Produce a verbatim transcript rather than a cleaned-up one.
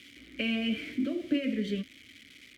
É, Dom Pedro, gente,